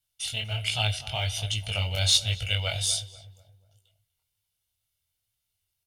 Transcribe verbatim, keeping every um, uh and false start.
Neu mewn llaeth poeth ydy brywes neu brywes.